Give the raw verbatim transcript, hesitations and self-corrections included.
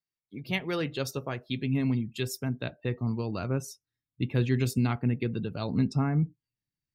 you can't really justify keeping him when you just spent that pick on Will Levis because you're just not going to give the development time.